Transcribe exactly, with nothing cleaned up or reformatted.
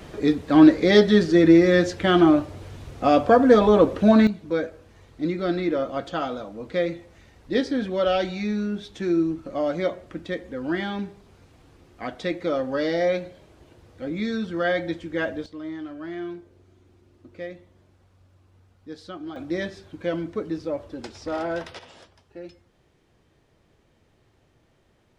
It, on the edges, it is kind of uh, probably a little pointy, but and you're gonna need a, a tie level. Okay, this is what I use to uh, help protect the rim. I take a rag, a used rag that you got just laying around. Okay, just something like this. Okay, I'm gonna put this off to the side. Okay.